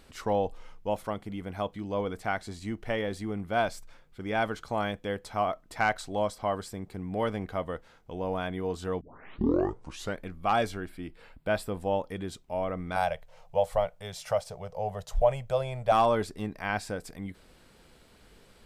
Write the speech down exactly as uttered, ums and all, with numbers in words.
control. Wealthfront could even help you lower the taxes you pay as you invest. For the average client, their ta- tax loss harvesting can more than cover the low annual zero percent advisory fee. Best of all, it is automatic. Wealthfront is trusted with over twenty billion dollars in assets, and you